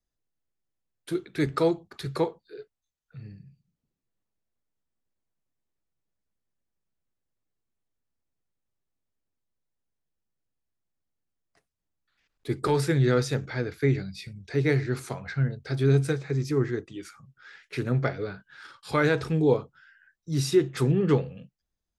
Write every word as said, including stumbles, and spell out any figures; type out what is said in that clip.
对对高对高，嗯对高司令这条线拍得非常清楚。他一开始是仿生人，他觉得在他自己就是个底层，只能摆烂。后来他通过一些种种